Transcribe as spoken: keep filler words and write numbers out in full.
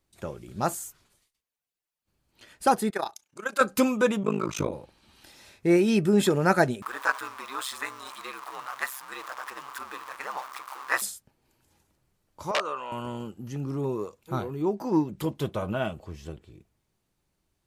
ております。さあ続いてはグレタ・トゥンベリ文学賞。えー、いい文章の中にグレタ・トゥンベリを自然に入れるコーナーです。グレタだけでもトゥンベリだけでも結構です。カードのあのジングル、はい、よく撮ってたね、越崎。